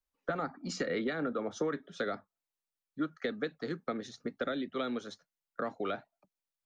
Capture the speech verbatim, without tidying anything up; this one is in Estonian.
Tänak ise ei jäänud oma sooritusega, jutt käib vette hüppamisest, mitte ralli tulemusest, rahule.